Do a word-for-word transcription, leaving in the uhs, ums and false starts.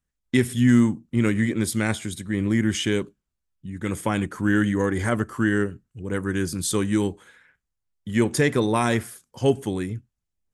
if you, you know, you're getting this master's degree in leadership, you're going to find a career, you already have a career, whatever it is. And so you'll, you'll take a life, hopefully,